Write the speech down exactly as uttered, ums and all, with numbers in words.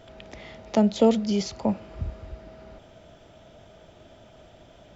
танцор диско